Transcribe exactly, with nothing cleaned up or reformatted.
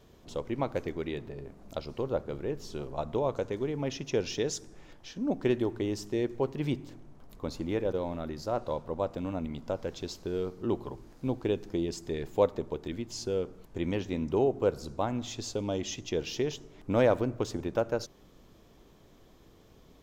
sau prima categorie de ajutor, dacă vreți, a doua categorie, mai și cerșesc și nu cred eu că este potrivit. Consilierii au analizat, au aprobat în unanimitate acest lucru. Nu cred că este foarte potrivit să primești din două părți bani și să mai și cerșești, noi având posibilitatea